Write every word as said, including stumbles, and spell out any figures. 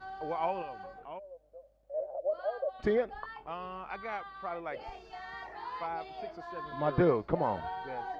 Well, all of them. All of them. Ten? Uh, I got probably like five, six or seven. My girls. Dude, come on. Yes.